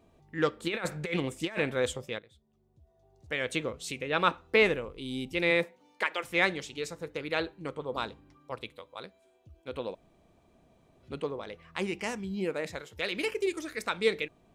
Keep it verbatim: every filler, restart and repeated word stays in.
lo quieras denunciar en redes sociales. Pero chicos, si te llamas Pedro y tienes catorce años y quieres hacerte viral, no todo vale por TikTok, ¿vale? No todo vale. No todo vale. Hay de cada mierda de esa red social. Y mira que tiene cosas que están bien, que